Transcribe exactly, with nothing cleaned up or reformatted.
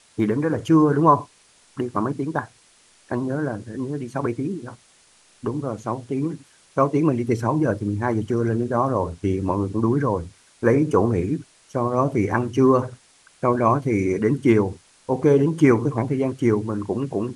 thì đến đó là trưa đúng không? Đi khoảng mấy tiếng ta? Anh nhớ là anh nhớ đi sáu bảy tiếng gì đó. Đúng rồi, sáu tiếng. sáu tiếng mình đi từ sáu giờ thì mười hai giờ trưa lên đến đó rồi, thì mọi người cũng đuối rồi, lấy chỗ nghỉ, sau đó thì ăn trưa, sau đó thì đến chiều. Ok, đến chiều cái khoảng thời gian chiều mình cũng cũng